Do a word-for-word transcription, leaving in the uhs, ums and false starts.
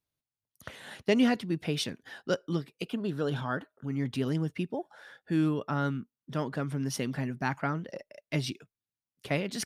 Then you have to be patient. Look, look, it can be really hard when you're dealing with people who um, don't come from the same kind of background a- as you. Okay, it just